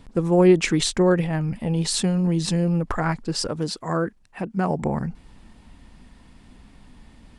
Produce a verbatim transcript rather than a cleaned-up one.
The voyage restored him, and he soon resumed the practice of his art at Melbourne.